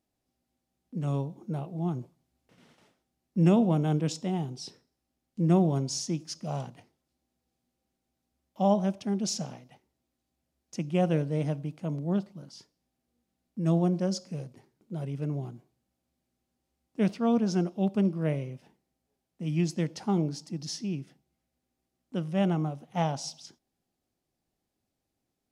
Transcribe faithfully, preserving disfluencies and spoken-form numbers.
No, not one. No one understands. No one seeks God. All have turned aside. Together they have become worthless. No one does good, not even one. Their throat is an open grave. They use their tongues to deceive. The venom of asps